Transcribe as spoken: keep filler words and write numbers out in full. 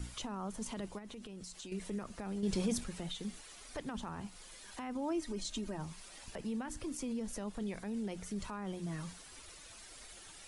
Charles has had a grudge against you for not going into his profession, but not I. I have always wished you well, but you must consider yourself on your own legs entirely now.